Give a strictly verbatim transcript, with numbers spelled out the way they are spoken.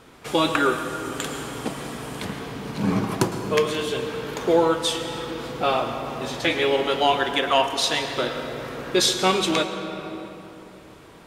Plug your hoses and cords. Um, this will take me a little bit longer to get it off the sink, but this comes with